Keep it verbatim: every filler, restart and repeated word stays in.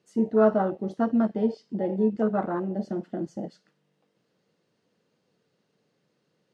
situada al costat mateix del llit del barranc de Sant Francesc.